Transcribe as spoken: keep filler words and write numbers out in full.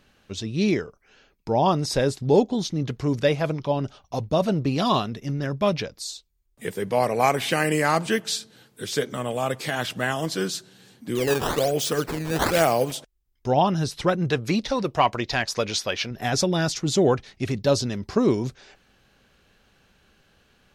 a year. Braun says locals need to prove they haven't gone above and beyond in their budgets. If they bought a lot of shiny objects, they're sitting on a lot of cash balances, do a little soul searching themselves. Braun has threatened to veto the property tax legislation as a last resort if it doesn't improve.